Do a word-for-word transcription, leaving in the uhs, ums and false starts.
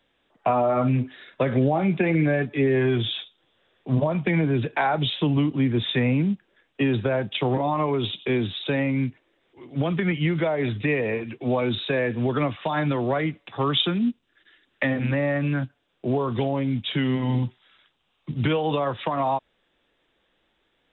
Um, like one thing that is one thing that is absolutely the same is that Toronto is is saying one thing that you guys did was said we're going to find the right person, and then we're going to build our front office